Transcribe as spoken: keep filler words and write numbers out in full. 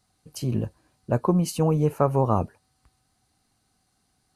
-t-il. La commission y est favorable.